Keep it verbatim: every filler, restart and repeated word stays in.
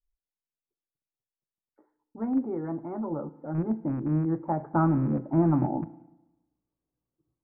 Reindeer and antelopes are missing in your taxonomy of animals.